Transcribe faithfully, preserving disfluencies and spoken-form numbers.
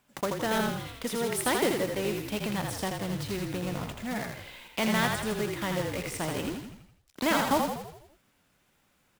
support them because we're excited that they've taken that step into being an entrepreneur. And that's really kind of exciting. Now, hope